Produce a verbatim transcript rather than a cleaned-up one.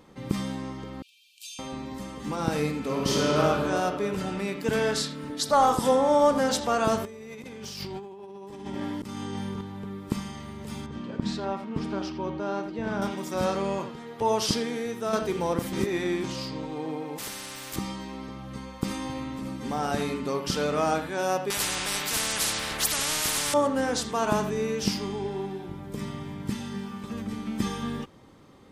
Μα είναι τόσο αγάπη μου μικρές σταγόνες παραδείσου και ξάφνου στα σκοτάδια μου θαρώ πως είδα τη μορφή σου. Μα είναι το ξέρω αγάπη μου μικρές σταγόνες παραδείσου